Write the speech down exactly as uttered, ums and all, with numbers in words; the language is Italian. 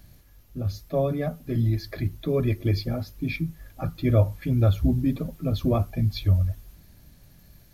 La storia degli scrittori ecclesiastici attirò fin da subito la sua attenzione.